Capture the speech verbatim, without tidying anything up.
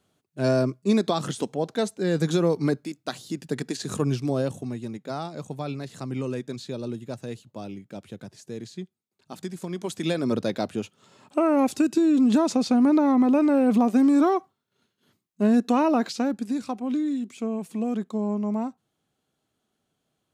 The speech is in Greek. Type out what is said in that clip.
Ε, είναι το άχρηστο podcast. Ε, δεν ξέρω με τι ταχύτητα και τι συγχρονισμό έχουμε γενικά. Έχω βάλει να έχει χαμηλό latency, αλλά λογικά θα έχει πάλι κάποια καθυστέρηση. Αυτή τη φωνή πώς τη λένε, με ρωτάει κάποιος. Ε, αυτή τη γεια σας, εμένα με λένε Βλαδίμηρο. Ε, το άλλαξα επειδή είχα πολύ πιο φλόρικο όνομα.